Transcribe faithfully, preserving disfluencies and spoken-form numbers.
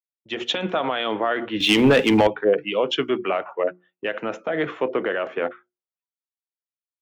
Dziewczęta mają wargi zimne i mokre i oczy wyblakłe, jak na starych fotografiach.